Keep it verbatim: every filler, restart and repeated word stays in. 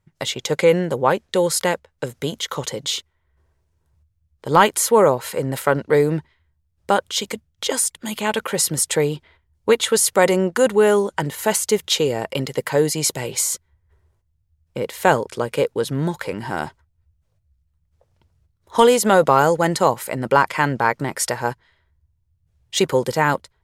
as she took in the white doorstep of Beech Cottage. The lights were off in the front room, but she could just make out a Christmas tree, which was spreading goodwill and festive cheer into the cosy space. It felt like it was mocking her. Holly's mobile went off in the black handbag next to her. She pulled it out